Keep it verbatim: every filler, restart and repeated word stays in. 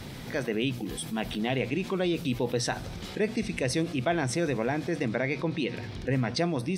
de vehículos, maquinaria agrícola y equipo pesado, rectificación y balanceo de volantes de embrague con piedra, remachamos discos